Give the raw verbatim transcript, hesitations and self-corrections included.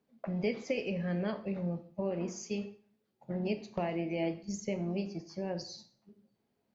ndetse ihana uyu mupolisi ku myitwarire yagize muri iki kibazo